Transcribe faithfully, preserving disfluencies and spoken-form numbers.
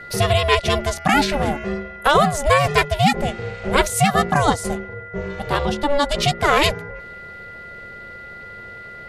Все время о чем-то спрашиваю, а он знает ответы на все вопросы, потому что много читает.